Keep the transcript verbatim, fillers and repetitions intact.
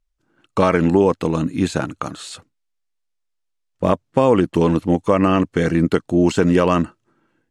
Kaarin Luotolan isän kanssa. Pappa oli tuonut mukanaan perintökuusenjalan,